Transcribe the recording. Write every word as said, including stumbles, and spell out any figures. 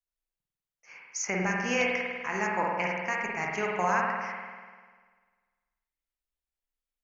Zenbakiek halako erkak eta jokoak